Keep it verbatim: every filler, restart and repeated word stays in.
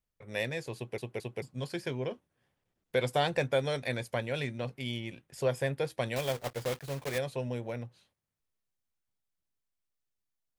nenes o súper, súper, súper, no estoy seguro, pero estaban cantando en, en español y, no, y su acento español, a, a pesar de que son coreanos, son muy buenos.